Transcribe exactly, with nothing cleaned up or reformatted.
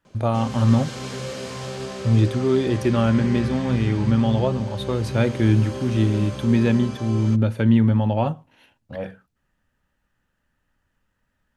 Pas un an. Donc j'ai toujours été dans la même maison et au même endroit. Donc en soi, c'est vrai que du coup, j'ai tous mes amis, toute ma famille au même endroit. Ouais.